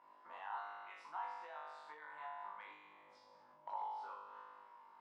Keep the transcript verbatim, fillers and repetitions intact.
Man, it's nice to have a spare hand for me. Also,